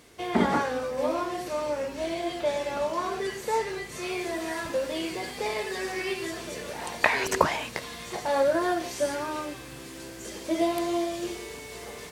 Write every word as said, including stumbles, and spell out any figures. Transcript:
Earthquake. A love song today.